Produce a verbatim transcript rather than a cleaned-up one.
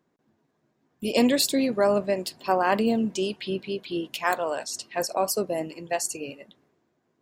The industry-relevant palladium D P P P catalyst has also been investigated.